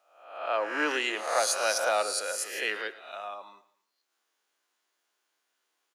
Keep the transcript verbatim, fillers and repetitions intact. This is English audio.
uh, really impressed last out as a, as a favorite. Um,